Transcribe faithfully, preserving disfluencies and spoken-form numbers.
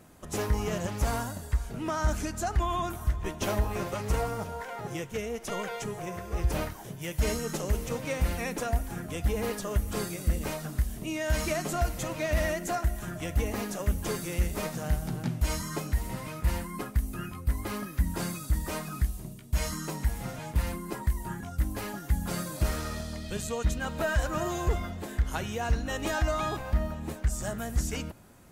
تنيتا ما ختمون بتشاون يبتا يجيتو جوجيتا يجيتو جوجيتا يجيتو جوجيتا يجيتو جوجيتا يجيتو جوجيتا بزوج نبرو هيالن يالو زمن سي